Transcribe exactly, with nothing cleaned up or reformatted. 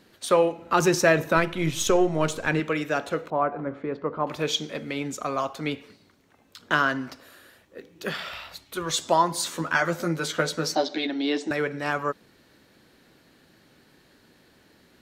So, as I said, thank you so much to anybody that took part in the Facebook competition. It means a lot to me. And the response from everything this Christmas has been amazing. I would never